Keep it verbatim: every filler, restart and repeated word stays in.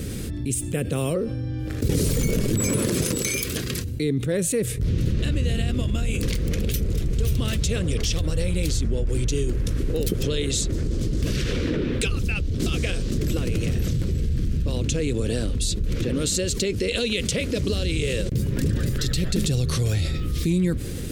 Is that all? Impressive. Hand me that ammo, mate. Don't mind telling you, chum, it ain't easy what we do. Oh, please. God, that bugger! Bloody hell. I'll tell you what helps. General says take the L, you take the bloody L. Detective Delacroix, be in your